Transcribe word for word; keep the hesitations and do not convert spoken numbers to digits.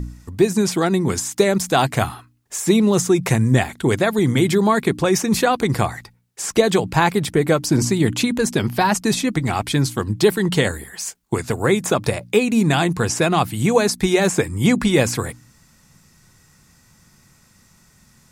business running with Stamps dot com. Seamlessly connect with every major marketplace and shopping cart. Schedule package pickups and see your cheapest and fastest shipping options from different carriers, with rates up to eighty-nine percent off U S P S and U P S rates.